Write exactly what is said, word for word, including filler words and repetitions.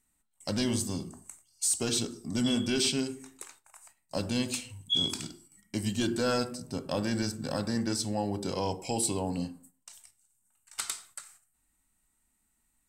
I think it was the special limited edition. I think if you get that, the, I think this I think this one with the uh, poster on it.